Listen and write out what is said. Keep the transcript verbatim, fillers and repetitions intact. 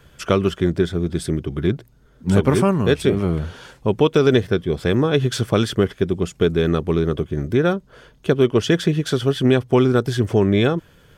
τους καλύτερους κινητήρες αυτή τη στιγμή του grid. Ναι, προφανώς. Οπότε δεν έχει τέτοιο θέμα. Έχει εξασφαλίσει μέχρι και το είκοσι πέντε ένα πολύ δυνατό κινητήρα και από το είκοσι έξι έχει εξασφαλίσει μια πολύ δυνατή συμφωνία